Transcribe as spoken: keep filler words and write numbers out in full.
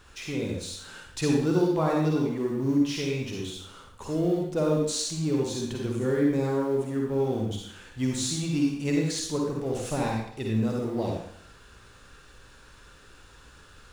chance, till little by little your mood changes. Cold doubt steals into the very marrow of your bones. You see the inexplicable fact in another light.